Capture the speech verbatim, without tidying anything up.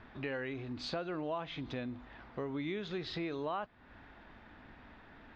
dairy in southern Washington, where we usually see a lot